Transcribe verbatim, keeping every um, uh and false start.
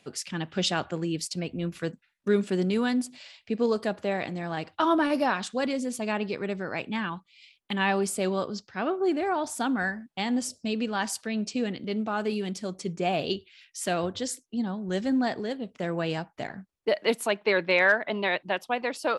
oaks kind of push out the leaves to make room for room for the new ones. People look up there and they're like, oh my gosh, what is this? I got to get rid of it right now. And I always say, well, it was probably there all summer and this maybe last spring too. And it didn't bother you until today. So just, you know, live and let live if they're way up there. It's like they're there and they're, that's why they're so